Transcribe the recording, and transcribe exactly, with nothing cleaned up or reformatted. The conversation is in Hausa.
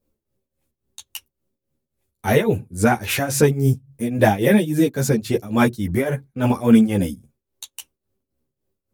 A yau za a sha sanyi inda yanayi zai kasance a maki biyar na ma'aunin yanayi.